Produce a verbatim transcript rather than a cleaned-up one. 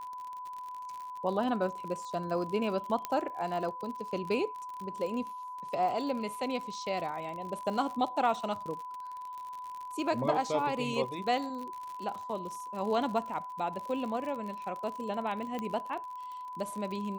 والله انا ما بتحبسش. انا لو الدنيا بتمطر، انا لو كنت في البيت بتلاقيني في في اقل من الثانيه في الشارع، يعني انا بستناها تمطر عشان اخرج. سيبك وما بقى بتخافي شعري تمرضي؟ يتبل. لا خالص، هو انا بتعب بعد كل مره من الحركات اللي انا بعملها دي، بتعب. بس ما بيهم